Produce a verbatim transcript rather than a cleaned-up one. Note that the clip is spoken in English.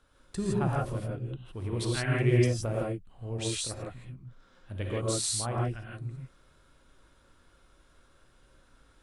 Two half of it, for he was angry against thy horse struck him, and the gods smite angry.